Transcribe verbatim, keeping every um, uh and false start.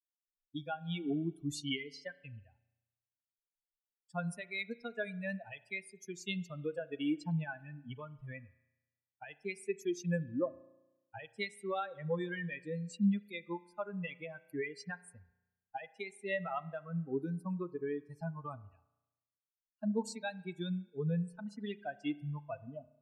이 강의 오후 두 시에 시작됩니다. 전 세계에 흩어져 있는 알티에스 출신 전도자들이 참여하는 이번 대회는 알티에스 출신은 물론 알티에스와 엠오유를 맺은 십육 개국 서른네 개 학교의 신학생, 알티에스의 마음 담은 모든 성도들을 대상으로 합니다. 한국 시간 기준 오는 삼십 일까지 등록받으며